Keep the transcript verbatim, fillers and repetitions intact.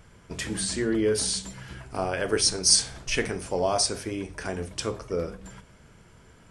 too serious uh, ever since chicken philosophy kind of took the